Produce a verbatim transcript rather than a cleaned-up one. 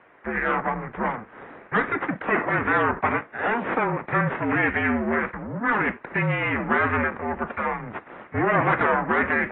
the air on the drum. Not just completely there, but it also tends to leave you with really pingy, resonant overtones, more like a reggae